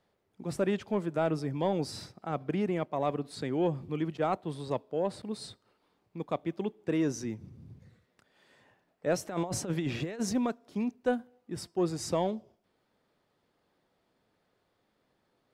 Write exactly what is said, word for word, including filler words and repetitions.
Gostaria de convidar os irmãos a abrirem a palavra do Senhor no livro de Atos dos Apóstolos, no capítulo treze. Esta é a nossa vigésima quinta exposição